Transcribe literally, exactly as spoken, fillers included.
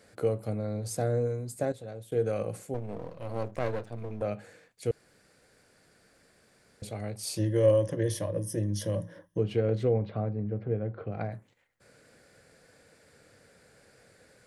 个可能三三十来岁的父母，然后带着他们的小孩骑一个特别小的自行车，我觉得这种场景就特别的可爱。